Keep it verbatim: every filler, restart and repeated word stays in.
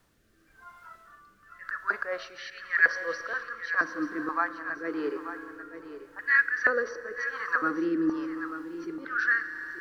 Это горькое ощущение росло с каждым часом пребывания на галере. Она оказалась потеряна во времени, теперь уже